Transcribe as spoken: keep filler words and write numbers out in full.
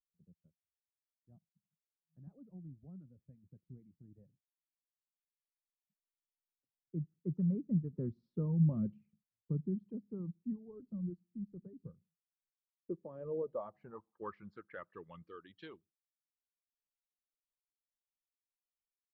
with the church. Yep. And that was only one of the things that two eighty-three did. It's, it's amazing that there's so much, but there's just a few words on this piece of paper. The final adoption of portions of chapter one thirty-two.